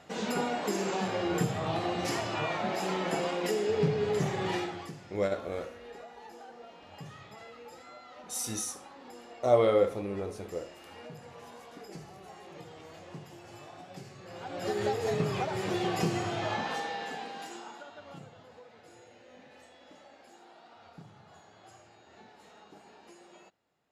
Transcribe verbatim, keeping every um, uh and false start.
Ouais, ouais. six. Ah ouais, ouais, fin deux mille vingt-cinq, ouais.